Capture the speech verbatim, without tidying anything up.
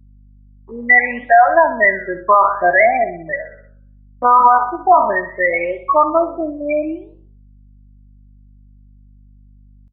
Inevitablemente por ende, pero básicamente conocimiento.